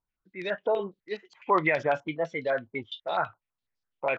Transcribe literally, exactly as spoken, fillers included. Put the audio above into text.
Se tiver tão, se a gente for viajar assim nessa idade que a gente está,